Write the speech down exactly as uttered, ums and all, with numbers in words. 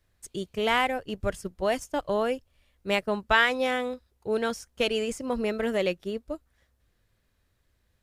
Y claro, y por supuesto, hoy me acompañan unos queridísimos miembros del equipo.